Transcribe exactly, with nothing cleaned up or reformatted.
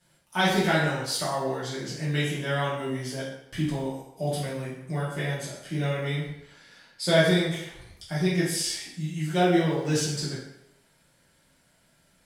I think I know what Star Wars is and making their own movies that people ultimately weren't fans of. You know what I mean? So I think I think it's you've got to be able to listen to the